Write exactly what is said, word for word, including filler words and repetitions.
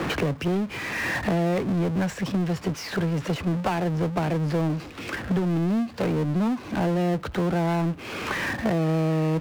lepiej. Jedna z tych inwestycji, z których jesteśmy bardzo, bardzo dumni, to jedno, ale która